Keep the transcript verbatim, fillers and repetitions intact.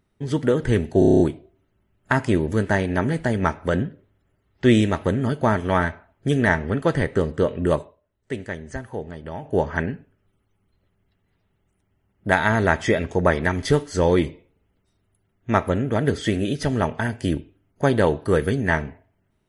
giúp đỡ thêm cô. A Cửu vươn tay nắm lấy tay Mạc Vấn. Tuy Mạc Vấn nói qua loa, nhưng nàng vẫn có thể tưởng tượng được tình cảnh gian khổ ngày đó của hắn. Đã là chuyện của bảy năm trước rồi. Mạc Vấn đoán được suy nghĩ trong lòng A Cửu, quay đầu cười với nàng.